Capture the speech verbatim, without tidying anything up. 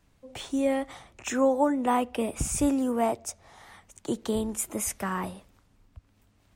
appear drawn like a silhouette against the sky.